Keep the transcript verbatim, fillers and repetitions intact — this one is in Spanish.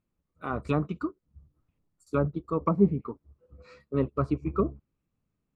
Atlántico, Atlántico, Pacífico. En el Pacífico